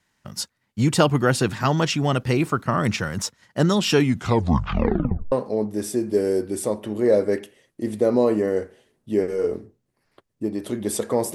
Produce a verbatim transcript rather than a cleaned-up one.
You tell Progressive how much you want to pay for car insurance, and they'll show you coverage. On décide de, de s'entourer avec, évidemment, il y a, il y a, il y a des trucs de circonstances